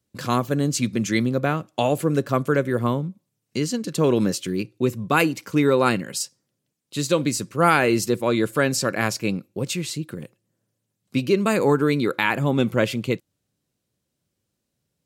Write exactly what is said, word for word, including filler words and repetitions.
confidence you've been dreaming about, all from the comfort of your home, isn't a total mystery with Byte clear aligners. Just don't be surprised if all your friends start asking, what's your secret? Begin by ordering your at-home impression kit